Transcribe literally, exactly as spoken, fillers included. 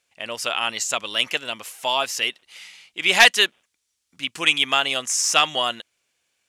and also Anya Sabalenka, the number five seed. If you had to be putting your money on someone